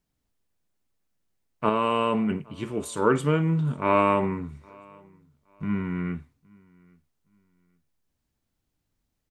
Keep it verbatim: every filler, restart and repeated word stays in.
Um, an evil swordsman? Um, hmm.